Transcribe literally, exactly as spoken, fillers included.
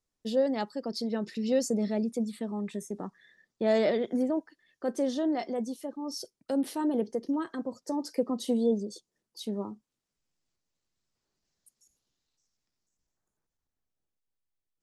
Jeune et après quand tu deviens plus vieux, c'est des réalités différentes, je sais pas. Il y a, disons que quand tu es jeune, la, la différence homme-femme, elle est peut-être moins importante que quand tu vieillis, tu vois.